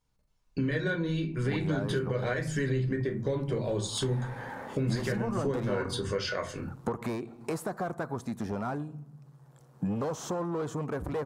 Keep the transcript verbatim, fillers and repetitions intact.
Melanie wedelte bereitwillig mit dem Kontoauszug, um sich einen Vorteil zu verschaffen. Porque esta Carta Constitucional no solo es un reflejo